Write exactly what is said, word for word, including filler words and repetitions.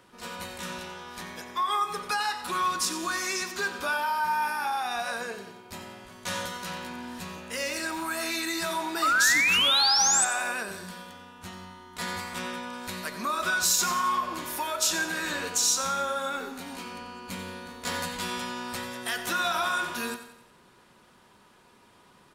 And on the back roads you wave goodbye. A M radio makes you cry. Like mother's song, fortunate son. At the hundred